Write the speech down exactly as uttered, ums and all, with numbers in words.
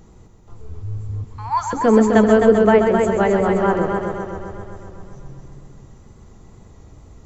Музыка, мы с тобой гудбай танцевали ламбаду.